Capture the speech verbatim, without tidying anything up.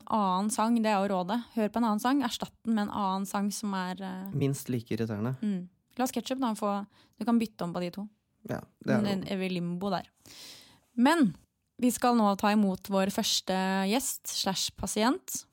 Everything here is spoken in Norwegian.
annen sang, det er jo rådet. Hør på en annen sang, erstatt den med en annen sang som er... Uh... Minst like irriterende. Mm. Glass ketchup, da, få, du kan bytte om på de to. Ja, det er det. Er vi limbo der. Men vi skal nå ta imot vår første gjest, slash pasient.